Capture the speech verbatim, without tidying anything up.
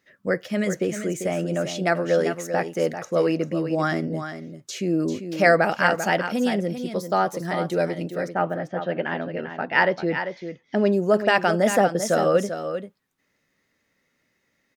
where Kim is basically saying, you know, she never really expected Khloe to be one to care about outside opinions and people's thoughts and kind of do everything for herself and have such like an I don't give a fuck attitude. And when you look back on this episode,